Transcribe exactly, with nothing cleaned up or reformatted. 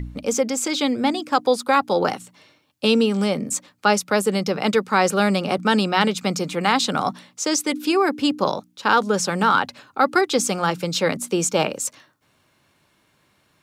is a decision many couples grapple with. Amy Linz, Vice President of Enterprise Learning at Money Management International, says that fewer people, childless or not, are purchasing life insurance these days.